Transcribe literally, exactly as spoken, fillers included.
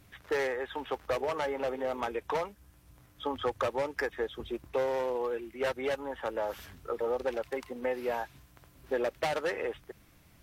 Este es un socavón ahí en la avenida Malecón. Es un socavón que se suscitó el día viernes a las alrededor de las seis y media de la tarde. Este